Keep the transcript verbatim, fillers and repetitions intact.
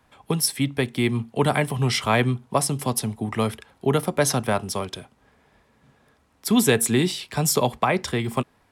uns Feedback geben oder einfach nur schreiben, was in Pforzheim gut läuft oder verbessert werden sollte. Zusätzlich kannst du auch Beiträge von